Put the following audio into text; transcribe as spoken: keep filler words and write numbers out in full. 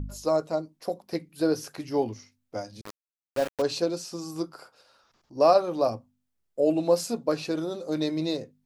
zaten çok tek düze ve sıkıcı olur bence. Yani başarısızlıklarla olması başarının önemini